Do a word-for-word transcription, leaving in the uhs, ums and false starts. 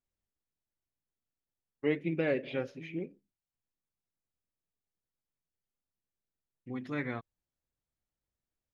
Breaking Bad, já assistiu? Muito legal.